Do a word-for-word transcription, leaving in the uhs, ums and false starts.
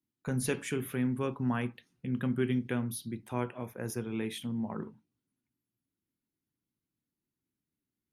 conceptual framework might, in computing terms, be thought of as a relational model.